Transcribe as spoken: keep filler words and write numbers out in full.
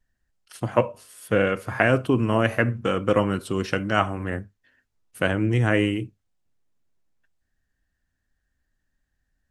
في ح- في في حياته ان هو يحب بيراميدز ويشجعهم يعني. فاهمني؟ هي